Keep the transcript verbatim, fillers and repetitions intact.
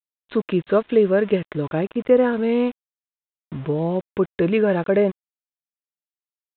चुकीचो फ्लेवर घेतलो काय कितें रे हांवें? बोब पडटली घरा कडेन.